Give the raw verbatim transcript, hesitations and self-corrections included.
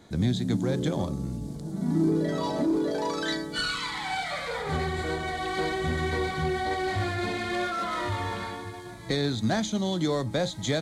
The music of Red Dawn. Is National your best jet?